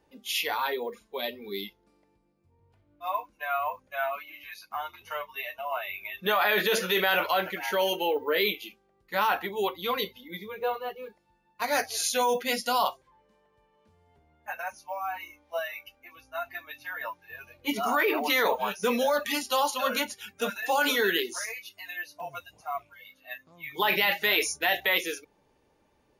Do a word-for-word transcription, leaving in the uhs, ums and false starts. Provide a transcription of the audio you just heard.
child friendly. Oh, no, no, you're just uncontrollably annoying. And no, it was just the amount of uncontrollable rage. God, people would, you know how many views you would have got on that, dude? I got so pissed off. Yeah, that's why, like, it was not good material, dude. It's not, great material. The more that. pissed off someone no, gets, the no, funnier it is. Rage and there's over-the-top rage. And you, like that face. That face is...